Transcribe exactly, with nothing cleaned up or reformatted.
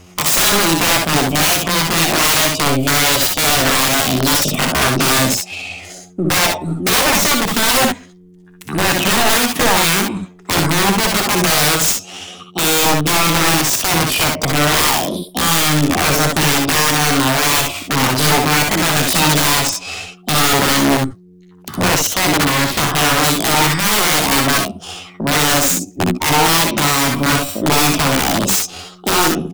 Simon Beckwood may confidently say to you very scared about it in just a couple of days. But like I said before, we're kind of after that, another couple of days, and then we're going to spend a trip to Hawaii. And I was looking at my daughter and my wife, uh, Jen Mark, another change house, and um, we're scheduled for Hawaii, and the highlight of it was a light bulb with manta rays. And